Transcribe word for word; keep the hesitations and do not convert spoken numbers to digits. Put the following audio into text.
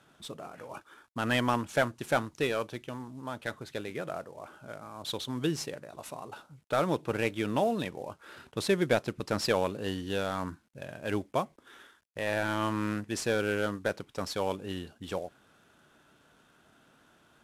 sådär då. Men är man femtio femtio, jag tycker man kanske ska ligga där då. Så som vi ser det i alla fall. Däremot på regional nivå, då ser vi bättre potential i Europa. Vi ser bättre potential i Japan.